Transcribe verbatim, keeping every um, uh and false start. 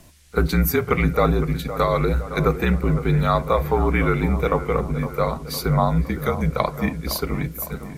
L'Agenzia per l'Italia Digitale è da tempo impegnata a favorire l'interoperabilità semantica di dati e servizi.